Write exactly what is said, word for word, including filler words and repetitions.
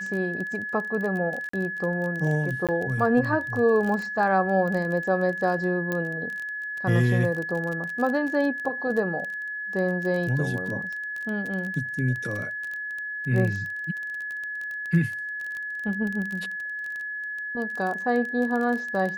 しいちぱくでもいいと思うんですけど、まあ、にはくもしたらもうねめちゃめちゃ十分に楽しめると思います。まあ全然いっぱくでも全然いいと思います。うんうん。行ってみたい。うん。ぜひ。なんか最近話した人